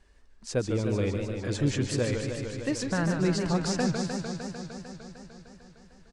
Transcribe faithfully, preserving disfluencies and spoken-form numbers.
said the young lady, as who should say, "This man at least talks sense."